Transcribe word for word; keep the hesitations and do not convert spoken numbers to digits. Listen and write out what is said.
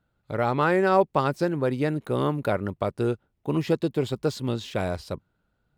راماین آو پانٛژن ؤرِین کٲم کرنہٕ پتہٕ کنۄہ شیتھ ترٗسَتتھ منٛز شایع سپدٕنہٕ۔